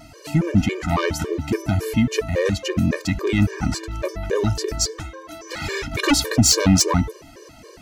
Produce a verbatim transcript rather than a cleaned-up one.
human gene drives that will give their future heirs genetically enhanced abilities. Because of concerns like